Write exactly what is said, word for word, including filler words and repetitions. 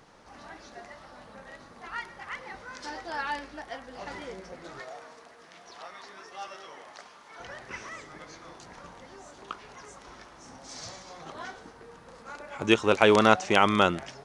تعال نقر بالحديد. حديقة الحيوانات في عمان.